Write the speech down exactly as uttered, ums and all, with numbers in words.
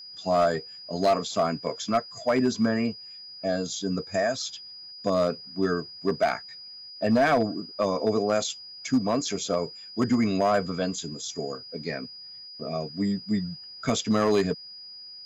supply a lot of signed books. Not quite as many as in the past, but we're we're back. And now, uh, over the last two months or so, we're doing live events in the store again. Uh, we we customarily have